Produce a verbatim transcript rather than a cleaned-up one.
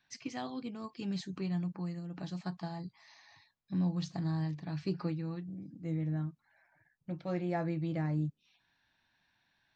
Es que es algo que no, que me supera, no puedo, lo paso fatal. No me gusta nada el tráfico, yo de verdad no podría vivir ahí.